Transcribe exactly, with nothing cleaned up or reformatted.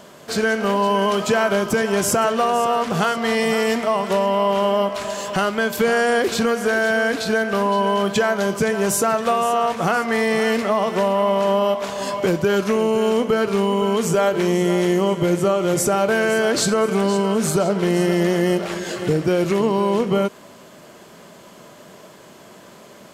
نوکرته سلام همین آقا، همه فکر و ذکر نوکرته سلام همین آقا. بده رو به رو زری و بذار سرش رو رو زمین، بده رو به